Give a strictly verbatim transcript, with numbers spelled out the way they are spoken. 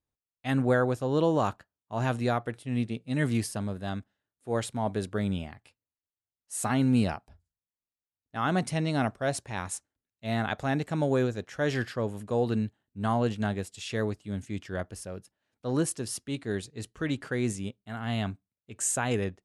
and where, with a little luck, I'll have the opportunity to interview some of them for Small Biz Brainiac. Sign me up. Now, I'm attending on a press pass, and I plan to come away with a treasure trove of golden knowledge nuggets to share with you in future episodes. The list of speakers is pretty crazy, and I am excited